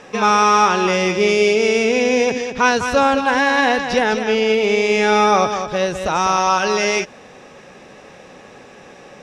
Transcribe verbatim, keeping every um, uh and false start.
मालिही Hasan जमीओ खसाल